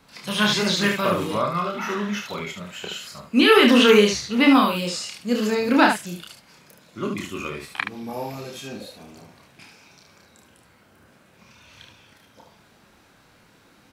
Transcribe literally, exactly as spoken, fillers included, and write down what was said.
To znaczy, że źle paruje. No ale dużo lubisz pojeść, no przecież co? Nie lubię dużo jeść, lubię mało jeść. Nie lubię grubaski. Lubisz dużo jeść? No mało, ale często. No.